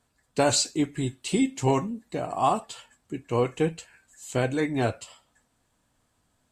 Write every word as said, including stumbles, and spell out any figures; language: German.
Das Epitheton der Art bedeutet „verlängert“.